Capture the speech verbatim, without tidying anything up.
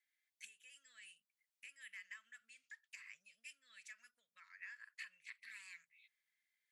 thì cái người cái người đàn ông nó biến tất cả những cái người trong cái cuộc gọi đó là thành khách hàng.